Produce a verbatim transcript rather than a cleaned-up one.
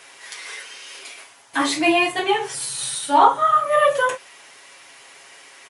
Acho que ganhei esse da minha sogra.